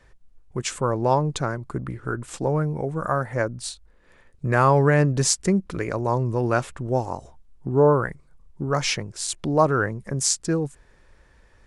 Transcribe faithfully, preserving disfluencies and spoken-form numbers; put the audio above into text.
which for a long time could be heard flowing over our heads, now ran distinctly along the left wall, roaring, rushing, spluttering, and still